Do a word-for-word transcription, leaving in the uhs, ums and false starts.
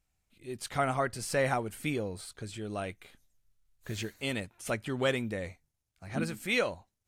it's kind of hard to say how it feels because you're like, because you're in it. It's like your wedding day. Like, how does it feel?